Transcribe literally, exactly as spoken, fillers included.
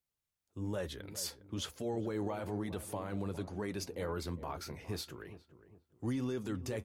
Legends, whose four-way rivalry defined one of the greatest eras in boxing history, relive their decades